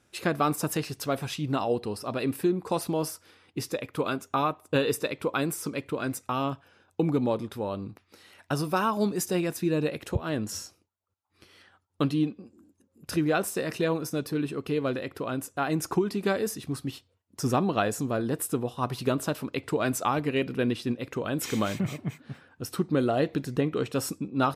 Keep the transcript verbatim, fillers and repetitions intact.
In Wirklichkeit waren es tatsächlich zwei verschiedene Autos, aber im Filmkosmos ist der Ecto eins A, äh, ist der Ecto eins zum Ecto eins A umgemodelt worden. Also warum ist er jetzt wieder der Ecto eins? Und die trivialste Erklärung ist natürlich, okay, weil der Ecto eins kultiger ist. Ich muss mich zusammenreißen, weil letzte Woche habe ich die ganze Zeit vom Ecto eins A geredet, wenn ich den Ecto eins gemeint habe. Es tut mir leid, bitte denkt euch das nach